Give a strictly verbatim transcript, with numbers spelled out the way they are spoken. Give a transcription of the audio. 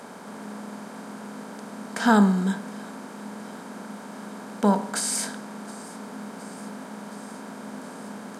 come, box,